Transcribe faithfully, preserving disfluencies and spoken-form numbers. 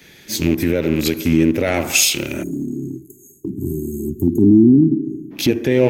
se não tivermos aqui entraves uh, que até ao